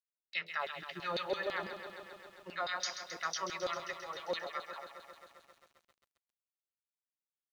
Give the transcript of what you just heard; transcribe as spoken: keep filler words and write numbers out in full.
Eta likido egoeran, gatz eta solido arteko egoera bat da.